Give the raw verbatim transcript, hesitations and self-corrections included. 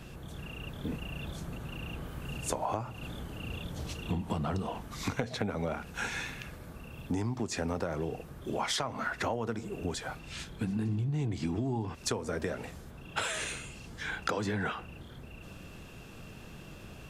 走啊！往往哪儿走？陈长官，您不前头带路，我上哪儿找我的礼物去？那您那礼物就在店里。高先生，